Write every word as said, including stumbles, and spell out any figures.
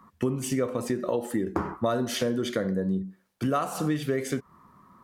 Bundesliga passiert auch viel. Mal im Schnelldurchgang, Danny. Blaszowicz wechselt